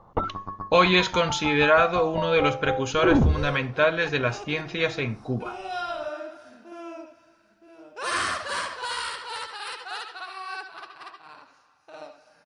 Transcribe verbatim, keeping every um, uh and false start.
Hoy es considerado uno de los precursores fundamentales de las ciencias en Cuba.